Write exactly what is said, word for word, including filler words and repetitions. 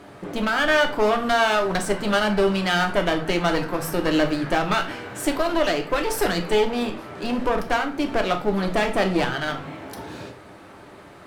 Settimana con una settimana dominata dal tema del costo della vita, ma secondo lei quali sono i temi importanti per la comunità italiana?